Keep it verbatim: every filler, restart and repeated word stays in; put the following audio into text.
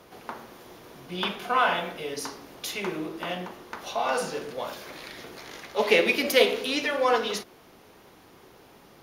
B prime is two and positive one. Okay, we can take either one of these